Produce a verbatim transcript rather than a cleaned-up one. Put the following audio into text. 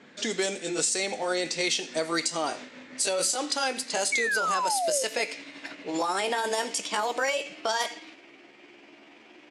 tube in in the same orientation every time. So sometimes test tubes will have a specific line on them to calibrate, but